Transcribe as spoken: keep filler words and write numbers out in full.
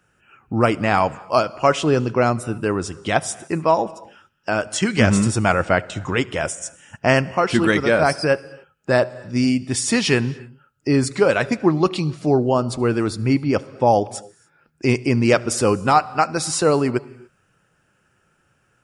right now, uh, partially on the grounds that there was a guest involved, uh, two guests, mm-hmm. as a matter of fact, two great guests, and partially for the guests. fact that, that the decision is good. I think we're looking for ones where there was maybe a fault in, in the episode, not, not necessarily with